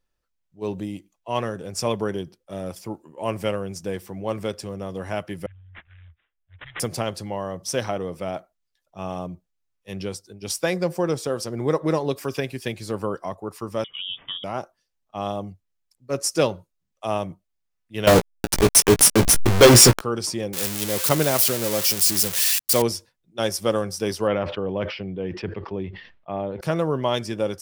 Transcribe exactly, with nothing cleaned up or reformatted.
will be honored and celebrated uh, th- on Veterans Day from one vet to another. Happy vet. Sometime tomorrow, say hi to a vet, um, and just and just thank them for their service. I mean, we don't we don't look for thank you. Thank yous are very awkward for vets. That, um, but still, um, you know, it's it's it's basic courtesy, and and you know, coming after an election season, it's always nice. Veterans Day's right after Election Day. Typically, uh, it kind of reminds you that it's